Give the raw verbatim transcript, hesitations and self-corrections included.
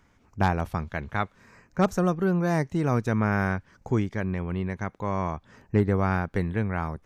ได้เราฟังกันครับครับสำหรับเรื่องแรกที่เราจะมาคุยกันในวันนี้นะครับก็เรียกได้ว่าเป็นเรื่องราว